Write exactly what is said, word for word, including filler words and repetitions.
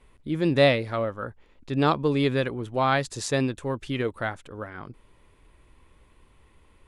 Even they, however, did not believe that it was wise to send the torpedo craft around.